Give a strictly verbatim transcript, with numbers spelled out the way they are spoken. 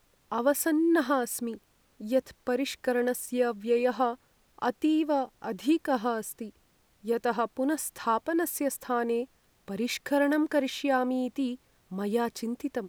अवसन्नः अस्मि यत् परिष्करणस्य व्ययः अतीव अधिकः अस्ति, यतः पुनःस्थापनस्य स्थाने परिष्करणं करिष्यामि इति मया चिन्तितम्।